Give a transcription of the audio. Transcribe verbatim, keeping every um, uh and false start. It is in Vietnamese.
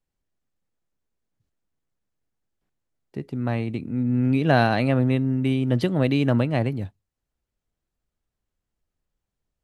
Thế thì mày định nghĩ là anh em mình nên đi, lần trước mày đi là mấy ngày đấy nhỉ?